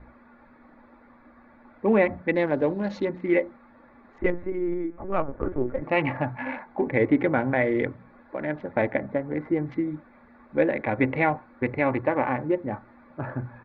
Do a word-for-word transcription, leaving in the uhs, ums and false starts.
Đúng rồi anh, bên em là giống xê em xê đấy. xê em xê cũng là một đối thủ cạnh tranh. Cụ thể thì cái mảng này bọn em sẽ phải cạnh tranh với xê em xê với lại cả Viettel. Viettel thì chắc là ai cũng biết nhỉ.